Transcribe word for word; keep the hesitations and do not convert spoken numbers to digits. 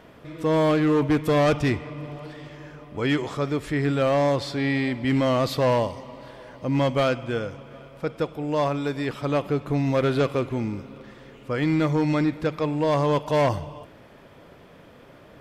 الطائع بطاعته ويؤخذ فيه العاصي بما عصى. أما بعد، فاتقوا الله الذي خلقكم ورزقكم، فإنه من اتقى الله وقاه